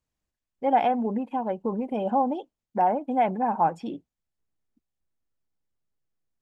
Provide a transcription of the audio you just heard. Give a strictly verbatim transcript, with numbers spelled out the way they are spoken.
Nên là em muốn đi theo cái hướng như thế hơn ý. Đấy, thế này mới là hỏi chị.